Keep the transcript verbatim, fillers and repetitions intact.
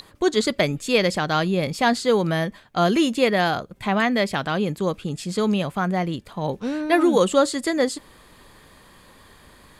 不只是本届的小导演，像是我们呃历届的台湾的小导演作品，其实我们有放在里头。嗯、那如果说是真的是